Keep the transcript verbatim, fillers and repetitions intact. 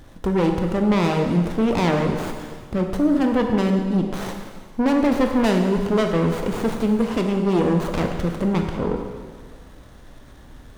Greater than now in three hours, by two hundred men each, numbers of men with levers assisting the heavy wheels out of the mud hole.